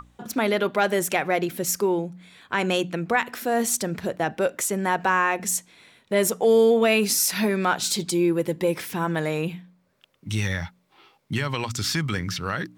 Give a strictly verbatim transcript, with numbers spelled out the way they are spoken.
helped my little brothers get ready for school. I made them breakfast and put their books in their bags. There's always so much to do with a big family. Yeah. You have a lot of siblings, right?